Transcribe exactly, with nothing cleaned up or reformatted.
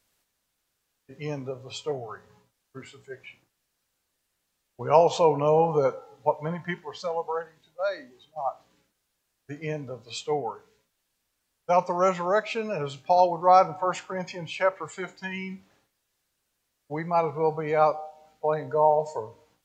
the end of the story, crucifixion. We also know that what many people are celebrating today is not the end of the story. Without the resurrection, as Paul would write in First Corinthians chapter fifteen, we might as well be out playing golf or